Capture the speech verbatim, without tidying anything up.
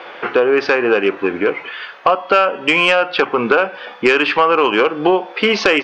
vesaireler yapılabiliyor. Hatta dünya çapında yarışmalar oluyor. Bu pi sayısı